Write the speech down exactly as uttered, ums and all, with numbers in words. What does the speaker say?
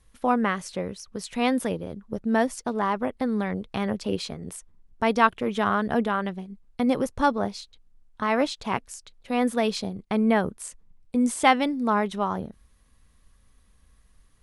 Four Masters was translated with most elaborate and learned annotations by Doctor John O'Donovan, and it was published, Irish text, translation, and notes, in seven large volumes.